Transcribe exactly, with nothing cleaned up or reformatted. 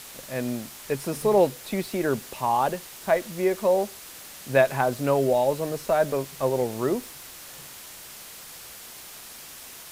And it's this little two-seater pod type vehicle that has no walls on the side, but a little roof.